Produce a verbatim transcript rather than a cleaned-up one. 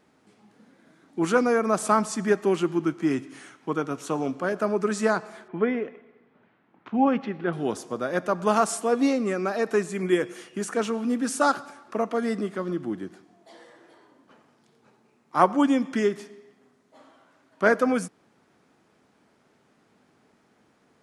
Уже, наверное, сам себе тоже буду петь вот этот псалом. Поэтому, друзья, вы пойте для Господа. Это благословение на этой земле. И скажу, в небесах проповедников не будет. А будем петь. Поэтому